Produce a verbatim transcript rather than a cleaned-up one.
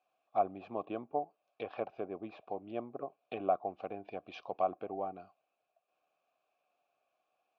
Al mismo tiempo, ejerce de obispo miembro en la Conferencia Episcopal Peruana.